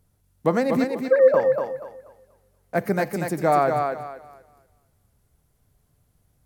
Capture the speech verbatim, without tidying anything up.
But many, but people, many people fail at connecting, at connecting to God, to God